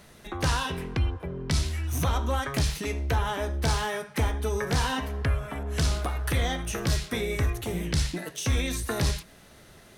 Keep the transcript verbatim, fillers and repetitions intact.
Так, в облаках летаю, таю, как дурак. Покрепче напитки на чистой